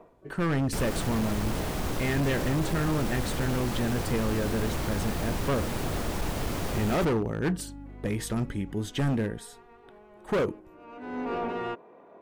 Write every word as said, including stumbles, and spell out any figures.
occurring sex hormone and their internal and external genitalia that is present at birth. In other words, based on people's genders. Quote,